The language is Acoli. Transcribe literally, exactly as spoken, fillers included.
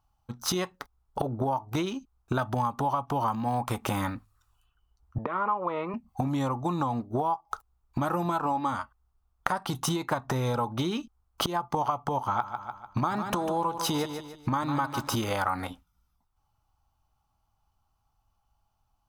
cik ogwokgi labongo apoka apoka mo keken. Dano weng omyero gunong gwok marom aroma ka kitye ka terogi ki apoka apoka man turo cik man ma kityeroni.